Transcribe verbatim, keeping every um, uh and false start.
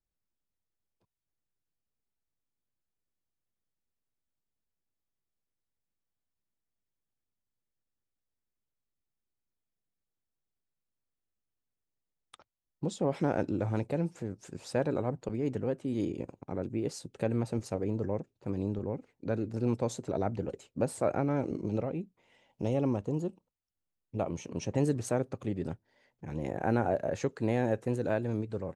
بص، هو احنا لو هنتكلم في, في في سعر الالعاب الطبيعي دلوقتي على البي اس، بتتكلم مثلا في سبعين دولار ثمانين دولار. ده ال- ده المتوسط الالعاب دلوقتي. بس انا من رايي ان هي لما تنزل، لا، مش مش هتنزل بالسعر التقليدي ده. يعني انا اشك ان هي تنزل اقل من مية دولار.